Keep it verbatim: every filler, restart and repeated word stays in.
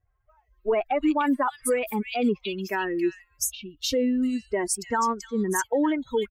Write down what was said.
where everyone's up for it and anything goes. Cheap shoes, dirty dancing, and that all-important